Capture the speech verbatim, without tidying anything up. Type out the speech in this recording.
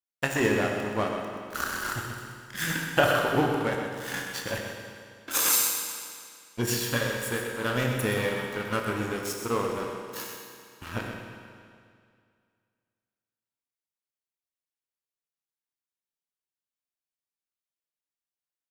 Eh sì, esatto, guarda. Comunque, cioè, cioè, se veramente è una giornata disastrosa.